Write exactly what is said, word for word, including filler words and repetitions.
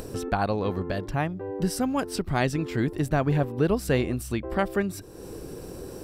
this battle over bedtime? The somewhat surprising truth is that we have little say in sleep preference